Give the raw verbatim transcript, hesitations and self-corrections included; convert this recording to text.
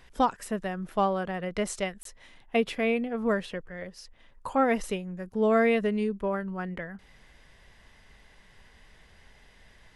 Flocks of them followed at a distance, a train of worshippers, chorusing the glory of the newborn wonder.